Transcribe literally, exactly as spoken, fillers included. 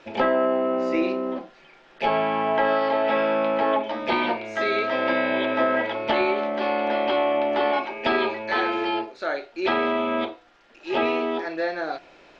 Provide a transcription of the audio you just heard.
C, C, D, E, F, sorry, E, E, and then a